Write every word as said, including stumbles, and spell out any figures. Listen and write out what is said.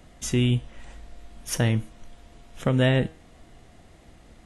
See, same. From there,